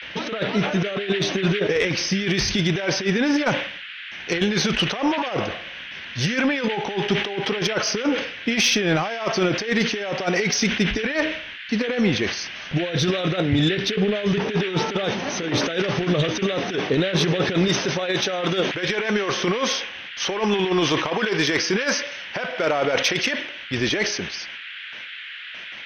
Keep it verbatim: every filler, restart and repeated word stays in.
iktidarı eleştirdi. E, eksiği riski giderseydiniz ya, elinizi tutan mı vardı? yirmi yıl o koltukta oturacaksın, işçinin hayatını tehlikeye atan eksiklikleri gideremeyeceksin. Bu acılardan milletçe bunaldık dedi Öztürk. Sayıştay raporunu hatırlattı. Enerji Bakanı'nı istifaya çağırdı. Beceremiyorsunuz, sorumluluğunuzu kabul edeceksiniz, hep beraber çekip gideceksiniz.